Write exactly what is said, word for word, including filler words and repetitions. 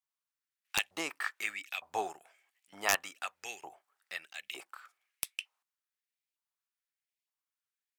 Adek ewi aboro nyadi aboro en adek.